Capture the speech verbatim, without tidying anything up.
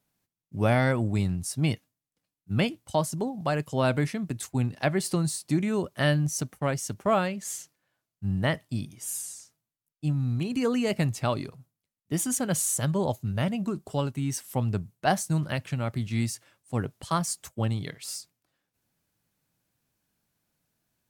Where Winds Meet, made possible by the collaboration between Everstone Studio and, surprise surprise, NetEase. Immediately I can tell you, this is an assemble of many good qualities from the best-known action R P Gs for the past twenty years.